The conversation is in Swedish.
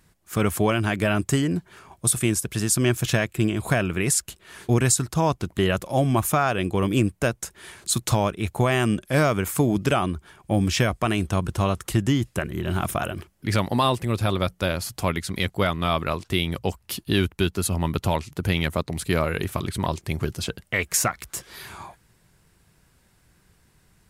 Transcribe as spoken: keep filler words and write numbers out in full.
för att få den här garantin. Och så finns det precis som i en försäkring en självrisk. Och resultatet blir att om affären går om intet så tar E K N över fordran om köparna inte har betalat krediten i den här affären. Liksom, om allting går åt helvete så tar liksom E K N över allting och i utbyte så har man betalat lite pengar för att de ska göra det ifall liksom allting skiter sig. Exakt.